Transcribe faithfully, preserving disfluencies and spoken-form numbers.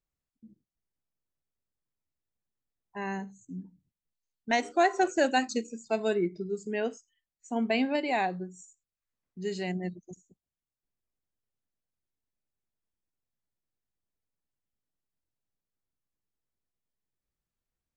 Ah, sim. Mas quais são os seus artistas favoritos? Os meus são bem variados de gêneros, assim.